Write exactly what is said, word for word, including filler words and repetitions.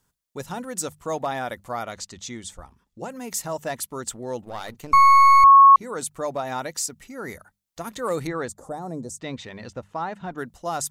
With hundreds of probiotic products to choose from, what makes health experts worldwide con- Ohhira's Probiotics superior? Doctor Ohhira's crowning distinction is the five hundred plus